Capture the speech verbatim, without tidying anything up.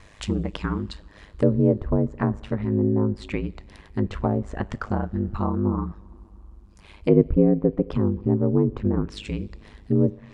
to the Count, though he had twice asked for him in Mount Street, and twice at the club in Pall Mall. It appeared that the Count never went to Mount Street, and was